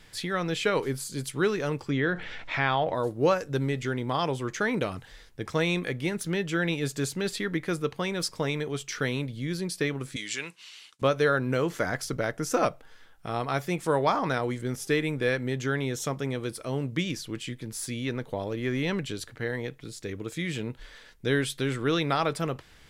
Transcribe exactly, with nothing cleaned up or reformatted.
here on the show. It's it's really unclear how or what the Midjourney models were trained on. The claim against Midjourney is dismissed here because the plaintiffs claim it was trained using Stable Diffusion, but there are no facts to back this up. Um, I think for a while now, we've been stating that Midjourney is something of its own beast, which you can see in the quality of the images, comparing it to Stable Diffusion. There's there's really not a ton of